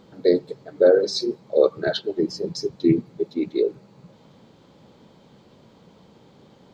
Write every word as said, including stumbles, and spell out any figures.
contained embarrassing or nationally sensitive material.